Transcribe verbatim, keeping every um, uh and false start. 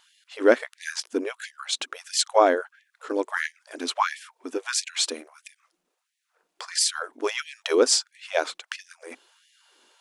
He recognized the newcomers to be the squire, Colonel Graham, and his wife, with a visitor staying with him. "Please, sir, will you undo us?" he asked appealingly.